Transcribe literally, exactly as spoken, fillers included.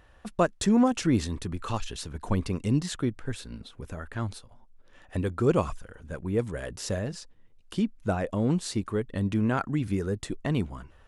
but too much reason to be cautious of acquainting indiscreet persons with our counsel. And a good author that we have read says, "Keep thy own secret and do not reveal it to anyone."